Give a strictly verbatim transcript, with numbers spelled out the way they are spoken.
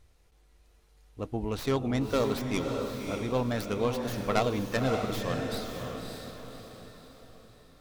La població augmenta a l'estiu. Arriba el mes d'agost a superar la vintena de persones.